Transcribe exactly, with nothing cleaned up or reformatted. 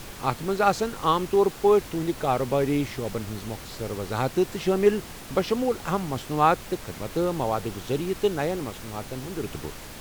اتھ منٛز آسن عام طور پٲٹھۍ تُہنٛدِ کارٕبٲرۍ شعبن ہٕنٛز مۄختصر وضاحتہٕ تہِ شٲمِل، بشموٗل اہم مصنوعات تہٕ خدمتہٕ، موادُک ذریعہٕ، تہٕ نَین مصنوعاتن ہُنٛد رُتبہٕ۔